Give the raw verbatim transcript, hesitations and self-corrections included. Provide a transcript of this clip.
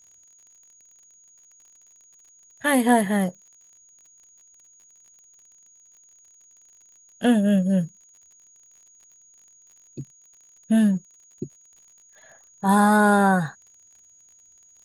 はいはいはい。うんうんうん。うん。ああ。